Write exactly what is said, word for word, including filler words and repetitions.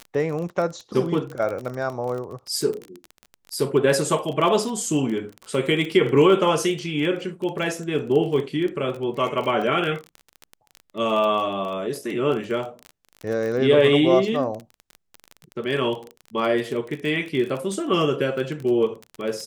Tem um que tá destruído, eu, cara, na minha mão. Eu... Se, eu, se eu pudesse, eu só comprava Samsung. Só que ele quebrou, eu tava sem dinheiro, tive que comprar esse Lenovo aqui pra voltar a trabalhar, né? Uh, esse tem anos já. É, ele e aí... eu não gosto, não. Também não. Mas é o que tem aqui. Tá funcionando até, tá de boa. Mas